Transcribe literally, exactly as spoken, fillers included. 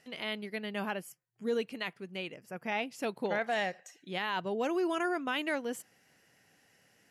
and you're going to know how to really connect with natives. Okay. So cool. Perfect. Yeah. But what do we want to remind our listeners?